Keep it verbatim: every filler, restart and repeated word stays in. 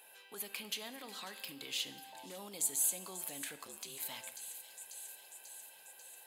with a congenital heart condition known as a single ventricle defect.